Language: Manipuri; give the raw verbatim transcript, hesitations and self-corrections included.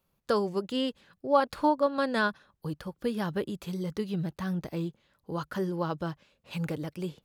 ꯇꯧꯕꯒꯤ ꯋꯥꯊꯣꯛ ꯑꯃꯅ ꯑꯣꯏꯊꯣꯛꯄ ꯌꯥꯕ ꯏꯊꯤꯜ ꯑꯗꯨꯒꯤ ꯃꯇꯥꯡꯗ ꯑꯩ ꯋꯥꯈꯜ ꯋꯥꯕ ꯍꯦꯟꯒꯠꯂꯛꯂꯤ꯫